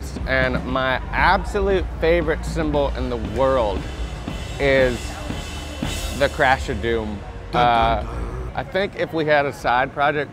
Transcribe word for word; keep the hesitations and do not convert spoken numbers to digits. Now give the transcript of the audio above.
And my absolute favorite cymbal in the world is the Crash of Doom. Uh, I think if we had a side project